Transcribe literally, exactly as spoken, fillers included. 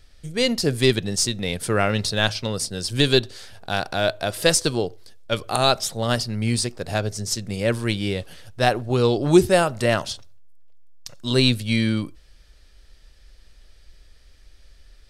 We've been to Vivid in Sydney, and for our international listeners, Vivid, uh, a, a festival of arts, light and music that happens in Sydney every year that will, without doubt, leave you